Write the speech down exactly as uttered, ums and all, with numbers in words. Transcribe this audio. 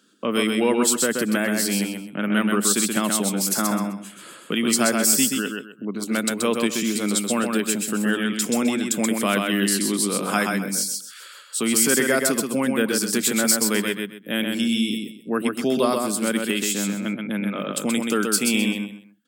of a well-respected magazine and a member of city council in his town, but he was hiding a secret with his mental health issues and his porn addiction for nearly twenty to twenty-five years. He was uh, hiding this. So he said it got to the point that his addiction escalated, and he, where he pulled off his medication in, in uh, twenty thirteen,